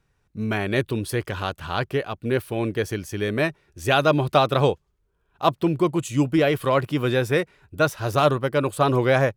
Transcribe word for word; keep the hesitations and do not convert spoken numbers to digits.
میں نے تم سے کہا تھا کہ اپنے فون کے سلسلے میں زیادہ محتاط رہو۔ اب تم کو کچھ یو پی آئی فراڈ کی وجہ سے دس ہزار روپے کا نقصان ہو گیا ہے۔